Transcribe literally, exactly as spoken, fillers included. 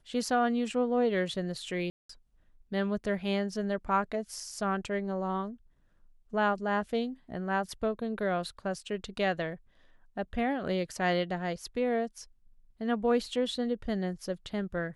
She saw unusual loiterers in the streets, men with their hands in their pockets sauntering along, loud laughing, and loud-spoken girls clustered together, apparently excited to high spirits and a boisterous independence of temper.